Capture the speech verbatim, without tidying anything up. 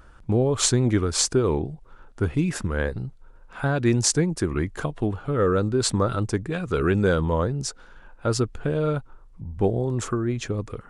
More singular still, the Heath men had instinctively coupled her and this man together in their minds as a pair born for each other.